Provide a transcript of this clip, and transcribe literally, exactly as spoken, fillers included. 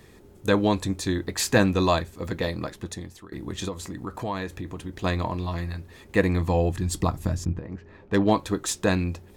they're wanting to extend the life of a game like Splatoon three, which is obviously requires people to be playing it online and getting involved in Splatfest and things. They want to extend